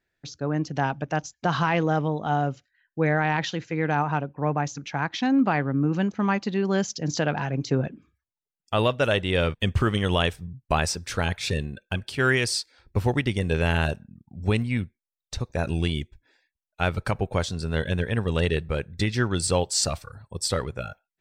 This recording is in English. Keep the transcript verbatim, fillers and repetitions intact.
go into that, but that's the high level of where I actually figured out how to grow by subtraction, by removing from my to-do list instead of adding to it. I love that idea of improving your life by subtraction. I'm curious, before we dig into that, when you took that leap, I have a couple questions in there and they're interrelated, but did your results suffer? Let's start with that.